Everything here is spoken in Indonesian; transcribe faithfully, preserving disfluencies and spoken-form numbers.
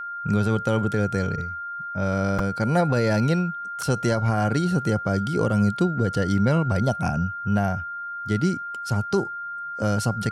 Gak usah terlalu bertele-tele. Uh, karena bayangin setiap hari, setiap pagi orang itu baca email banyak kan. Nah, jadi satu uh, subjek